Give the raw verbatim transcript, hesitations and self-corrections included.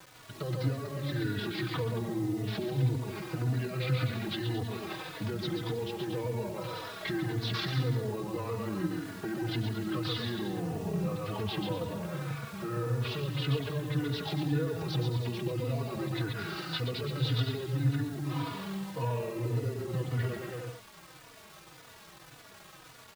Partiamo che sto cercando un fondo e non mi riesce per il motivo identico che lo spiegava, che non si fidano a darli per il motivo del casino e altre cose varie. Eh, si nota anche secondo me era abbastanza sbagliato, perché se la gente si fiderebbe di più